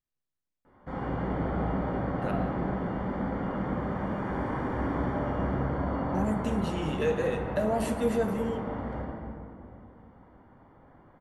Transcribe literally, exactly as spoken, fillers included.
Tá. Ah, entendi. É, é, eu acho que eu já vi um.